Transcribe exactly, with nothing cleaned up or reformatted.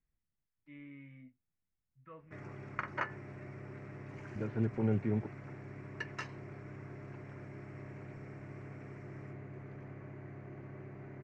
y dos minutos. Ya se le pone el tiempo.